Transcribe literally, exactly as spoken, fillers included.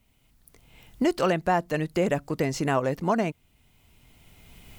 Nyt olen päättänyt tehdä kuten sinä olet monen